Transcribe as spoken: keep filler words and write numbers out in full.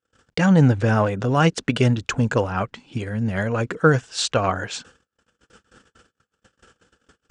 Down in the valley, the lights began to twinkle out here and there like Earth stars.